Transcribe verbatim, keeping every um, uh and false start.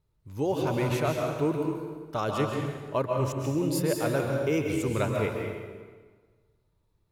وہ ہمیشہ ترک، تاجک اور پشتون سے الگ ایک زمرہ تھے۔